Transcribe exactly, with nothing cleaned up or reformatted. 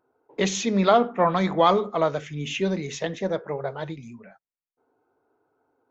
És similar però no igual a la definició de llicència de programari lliure.